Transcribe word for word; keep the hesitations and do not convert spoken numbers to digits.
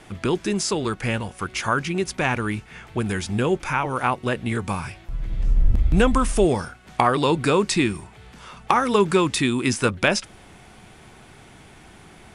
a built-in solar panel for charging its battery when there's no power outlet nearby. Number four. Arlo Go two. Arlo Go two is the best